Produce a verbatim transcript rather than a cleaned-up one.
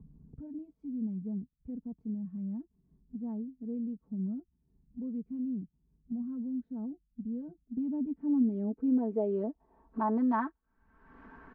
फोरनि सिबिनायजों फेरफाथिनो हाया जाय रेलिक हमो। बबेखानि महाबंशआव बियो बेबादि खालामनायाव फैमाल जायो मानोना